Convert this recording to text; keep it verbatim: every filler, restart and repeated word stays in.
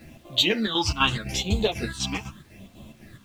Jim Mills and I have teamed up with Smith